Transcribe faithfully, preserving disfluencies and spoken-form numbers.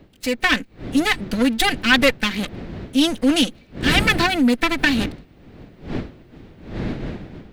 ᱪᱮᱛᱟᱱ ᱤᱧᱟᱹᱜ ᱫᱷᱳᱨᱡᱚᱧ ᱟᱫᱮᱫ ᱛᱟᱦᱮᱸ ᱾ ᱤᱧ ᱩᱱᱤ ᱟᱭᱢᱟ ᱫᱷᱟᱣᱤᱧ ᱢᱮᱛᱟᱫᱮ ᱛᱟᱦᱮᱸ